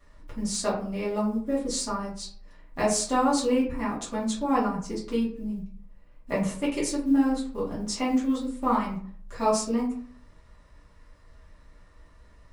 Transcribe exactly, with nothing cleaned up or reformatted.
And suddenly along the riversides, as stars leap out when twilight is deepening, and thickets of myrtle and tendrils of vine cast length